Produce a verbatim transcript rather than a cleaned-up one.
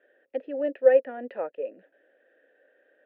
and he went right on talking.